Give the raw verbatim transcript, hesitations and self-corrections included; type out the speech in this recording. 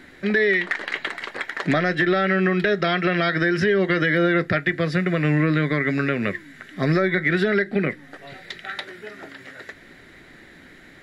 మన జిల్లా నుండి ఉంటే దాంట్లో నాకు తెలిసి ఒక దగ్గర దగ్గర థర్టీ పర్సెంట్ మన రూరల్ నియోజకవర్గం నుండే ఉన్నారు. అందులో ఇక గిరిజనులు ఎక్కువ ఉన్నారు.